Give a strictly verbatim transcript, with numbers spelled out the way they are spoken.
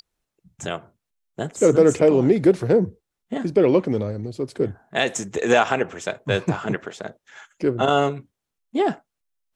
So that's he's got a better title than me. Good for him. Yeah. He's better looking than I am, so that's good. That's a hundred percent. That's a hundred percent. Um, yeah.